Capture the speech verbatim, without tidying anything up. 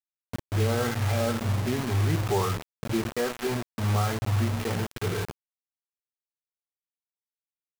There have been reports the event might be cancelled.